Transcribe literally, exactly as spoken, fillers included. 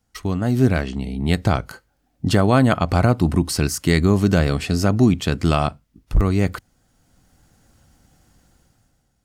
Szło najwyraźniej nie tak. Działania aparatu brukselskiego wydają się zabójcze dla projektu.